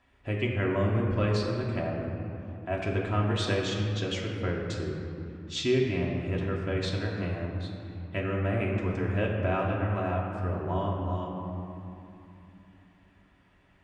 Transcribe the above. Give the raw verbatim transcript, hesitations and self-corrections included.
Taking her lonely place in the cabin, after the conversation just referred to, she again hid her face in her hands and remained with her head bowed in her lap for a long, long